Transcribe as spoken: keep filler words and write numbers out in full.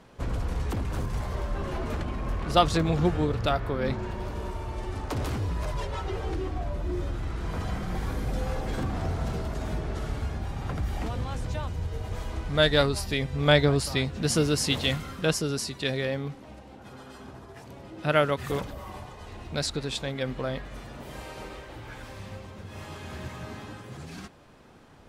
Zavři mu hubu vrtákovi. Mega hustý, mega hustý. Jde se ze sítě, jde se ze sítě game. Hra roku. Neskutečný gameplay.